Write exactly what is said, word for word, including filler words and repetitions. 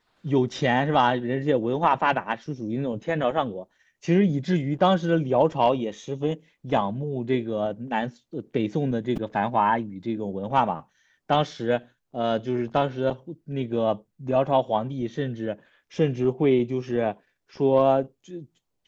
有钱是吧？人家文化发达，是属于那种天朝上国。其实以至于当时的辽朝也十分仰慕这个南呃北宋的这个繁华与这种文化嘛。当时呃就是当时那个辽朝皇帝甚至甚至会就是说这